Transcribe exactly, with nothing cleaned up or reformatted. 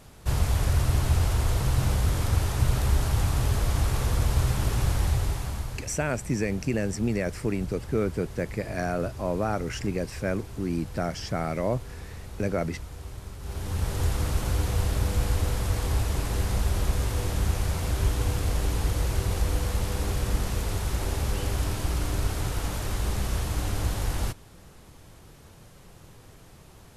száztizenkilenc milliárd forintot költöttek el a Városliget felújítására, legalábbis